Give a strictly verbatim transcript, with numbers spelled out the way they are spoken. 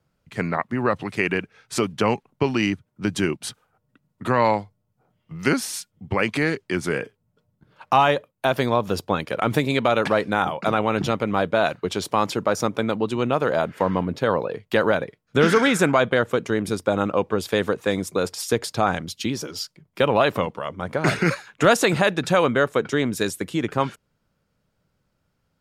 cannot be replicated, so don't believe the dupes. Girl, this blanket is it. I effing love this blanket. I'm thinking about it right now, and I want to jump in my bed, which is sponsored by something that we'll do another ad for momentarily. Get ready. There's a reason why Barefoot Dreams has been on Oprah's favorite things list six times. Jesus, get a life, Oprah. My God. Dressing head to toe in Barefoot Dreams is the key to comfort.